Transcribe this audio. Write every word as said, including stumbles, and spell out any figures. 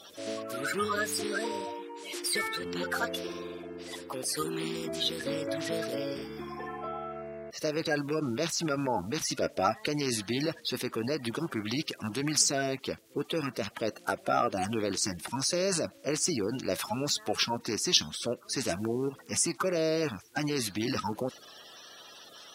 Toujours assuré, surtout pas craquer, consommer, digérer, tout gérer. C'est avec l'album Merci Maman, Merci Papa qu'Agnès Bill se fait connaître du grand public en deux mille cinq. Auteur-interprète à part dans la nouvelle scène française, elle sillonne la France pour chanter ses chansons, ses amours et ses colères. Agnès Bill rencontre